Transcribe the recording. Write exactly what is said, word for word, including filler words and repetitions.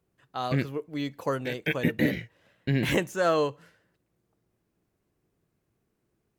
because uh, we coordinate quite a bit. And so